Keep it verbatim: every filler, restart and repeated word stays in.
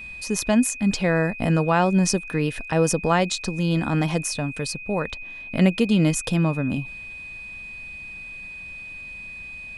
Suspense and terror and the wildness of grief, I was obliged to lean on the headstone for support, and a giddiness came over me.